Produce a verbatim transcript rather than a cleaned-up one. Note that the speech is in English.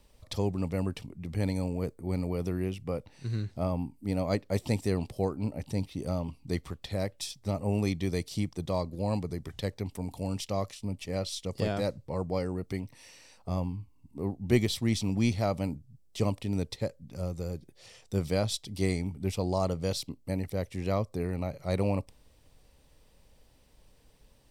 October, November, t- depending on what, when the weather is. But, mm-hmm. um, you know, I, I think they're important. I think um, they protect, not only do they keep the dog warm, but they protect them from corn stalks in the chest, stuff yeah. like that, barbed wire ripping. Um, the biggest reason we haven't jumped into the te- uh, the the vest game, there's a lot of vest manufacturers out there, and I, I don't want to